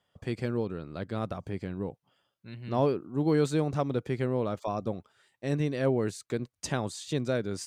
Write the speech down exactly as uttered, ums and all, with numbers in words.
pick and roll 的人来跟他打 pick and roll，、嗯、然后如果又是用他们的 pick and roll 来发动 ，Anthony Edwards 跟 Towns 现在的